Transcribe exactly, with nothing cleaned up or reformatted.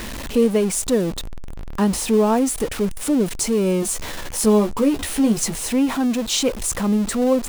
Here they stood, and through eyes that were full of tears, saw a great fleet of three hundred ships coming towards